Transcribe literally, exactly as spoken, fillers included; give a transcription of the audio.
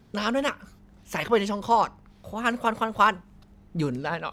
น้ำนั่นน่ะใส่เข้าไปในช่องคลอดควานควานควานควานหยุ่นได้เนาะ